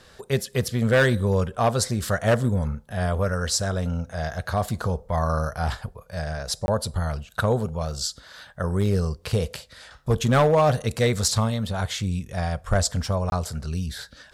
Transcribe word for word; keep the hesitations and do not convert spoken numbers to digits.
It's it's been very good, obviously, for everyone, uh, whether they're selling a, a coffee cup or a, a sports apparel. COVID was a real kick. But you know what? It gave us time to actually uh, press Control Alt and Delete